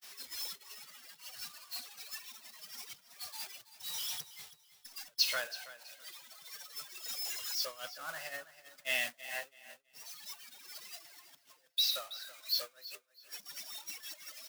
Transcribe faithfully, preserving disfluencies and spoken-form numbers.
Let's try this. So I've gone ahead and added stuff. So right here.